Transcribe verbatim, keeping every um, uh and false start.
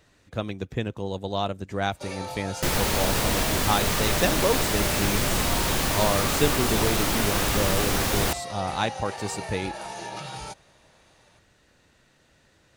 becoming the pinnacle of a lot of the drafting in fantasy football. Some of the high stakes and low stakes leagues are simply the way that you want to go. And of course, uh, I participate